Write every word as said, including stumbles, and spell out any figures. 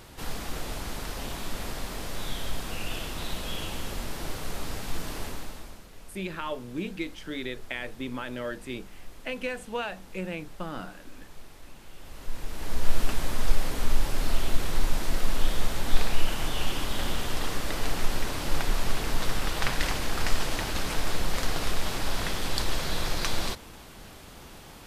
See how we get treated as the minority. And guess what? It ain't fun.